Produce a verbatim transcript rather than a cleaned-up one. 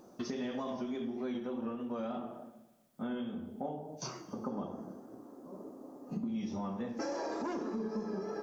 대체 내 마음속에 뭐가 있다고 그러는 거야? 아니, 어? 잠깐만. 기분이 이상한데?